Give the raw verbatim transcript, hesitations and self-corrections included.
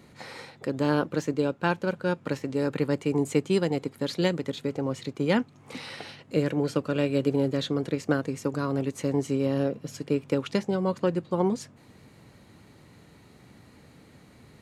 Kada prasidėjo pertvarka, prasidėjo privati iniciatyva, ne tik versle, bet ir švietimo srityje. Ir mūsų kolegija devyniasdešimt antrais metais jau gauna licenciją suteikti aukštesniojo mokslo diplomus.